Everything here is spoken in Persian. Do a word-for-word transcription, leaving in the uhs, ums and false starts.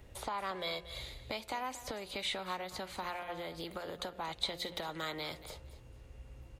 سرمه، بهتر از توی که شوهرتو فرار دادی با دوتا بچه تو دامنت.